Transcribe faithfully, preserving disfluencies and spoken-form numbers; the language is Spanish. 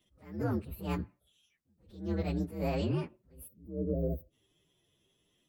aunque sea un pequeño granito de arena, pues